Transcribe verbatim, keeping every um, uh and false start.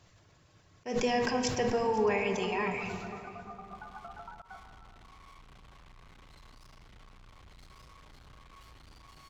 But they are comfortable where they are.